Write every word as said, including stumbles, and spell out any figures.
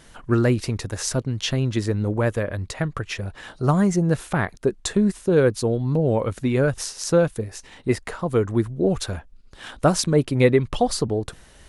relating to the sudden changes in the weather and temperature lies in the fact that two-thirds or more of the Earth's surface is covered with water, thus making it impossible to